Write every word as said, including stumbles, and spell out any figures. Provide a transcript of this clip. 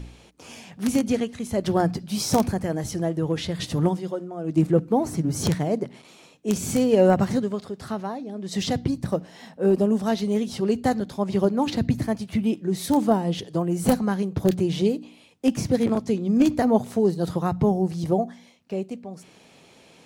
Vous êtes directrice adjointe du Centre international de recherche sur l'environnement et le développement, c'est le CIRED. Et c'est à partir de votre travail, hein, de ce chapitre euh, dans l'ouvrage générique sur l'état de notre environnement, chapitre intitulé « Le sauvage dans les aires marines protégées, expérimenter une métamorphose de notre rapport au vivant » qu'a été pensé.